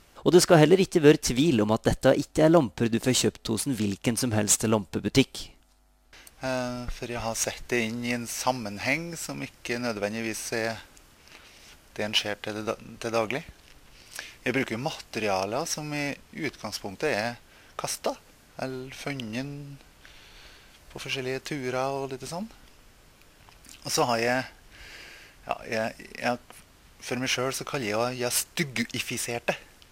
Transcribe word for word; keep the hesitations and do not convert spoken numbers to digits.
Og det skal heller ikke være tvil om at dette ikke er lamper du får kjøpt hos en hvilken som helst lampebutikk. For jeg har sett det inn i en sammenheng som ikke nødvendigvis er det en ser til, det, til daglig. Jeg bruker materialer som i utgangspunktet er kastet, eller funnet på forskjellige turer og litt sånn. Og så har jeg, ja, jeg, jeg for meg selv så kaller jeg, jeg styggeifisert det.